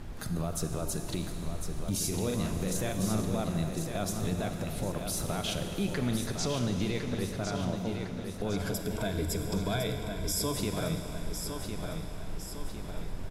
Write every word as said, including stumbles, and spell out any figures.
двадцать двадцать три. И сегодня в гостях у нас барный энтузиаст, редактор Forbes Russia и коммуникационный директор ресторана Ой Hospitality в Дубае Софья Бранд.